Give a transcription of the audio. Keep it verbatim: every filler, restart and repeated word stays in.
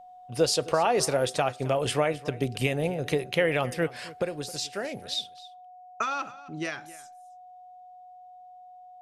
the surprise that I was talking about was right at the beginning. Okay, it carried on through, but it was the strings. Ah, yes.